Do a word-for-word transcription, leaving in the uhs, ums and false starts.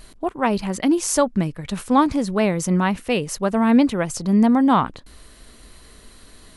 What right has any soap maker to flaunt his wares in my face whether I'm interested in them or not?